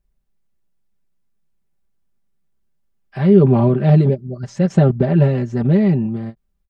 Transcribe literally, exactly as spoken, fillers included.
ايوه، ما هو الاهلي بقى مؤسسه بقالها زمان.